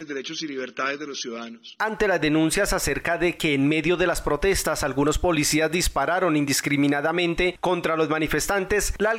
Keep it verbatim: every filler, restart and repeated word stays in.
derechos y libertades de los ciudadanos. Ante las denuncias acerca de que en medio de las protestas algunos policías dispararon indiscriminadamente contra los manifestantes, la